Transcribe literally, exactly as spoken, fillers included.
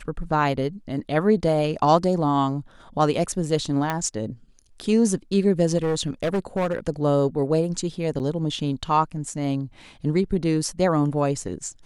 were provided, and every day, all day long, while the exposition lasted, queues of eager visitors from every quarter of the globe were waiting to hear the little machine talk and sing and reproduce their own voices.